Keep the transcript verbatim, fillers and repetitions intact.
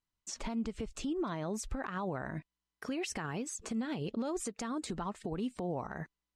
ten to fifteen miles per hour. Clear skies tonight, lows dip down to about forty-four.